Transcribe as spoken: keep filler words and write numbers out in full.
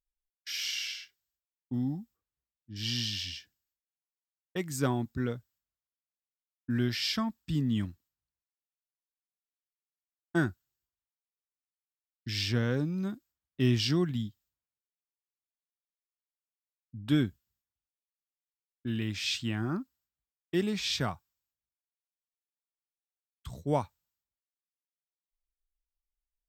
ch ou j. Exemple. Le champignon. un. Jeune et joli. deux. Les chiens et les chats. trois.